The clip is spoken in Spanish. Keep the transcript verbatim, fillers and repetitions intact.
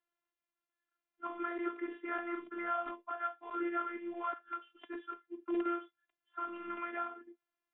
Los medios que se han empleado para poder averiguar los sucesos futuros son innumerables.